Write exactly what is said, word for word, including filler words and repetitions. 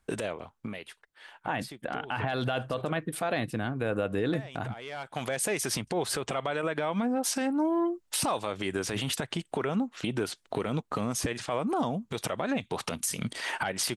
dela, médico. Aí Ah, eu ent- fico, a, pô, a seu, realidade é seu totalmente diferente, né? Da, da dele. é, então, Ah, aí a conversa é isso, assim, pô, seu trabalho é legal, mas você não salva vidas. A gente tá aqui curando vidas, curando câncer. Aí ele fala, não, meu trabalho é importante, sim. Aí eles